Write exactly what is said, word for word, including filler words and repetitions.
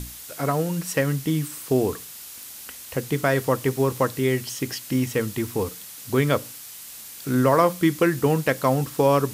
around seventy-four, thirty-five, forty-four, forty-eight, sixty, seventy-four, going up. A lot of people don't account for